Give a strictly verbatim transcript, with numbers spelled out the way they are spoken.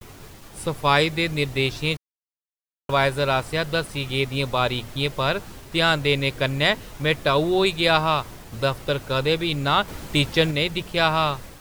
सफाई दे निर्देशें च सुपरवाइज़र आसेआ दस्सी गेदियें बरीकियें पर ध्यान देने कन्नै में टऊ होई गेआ हा। दफतर कदें बी इन्ना टिचन नेईं दिक्खेआ हा!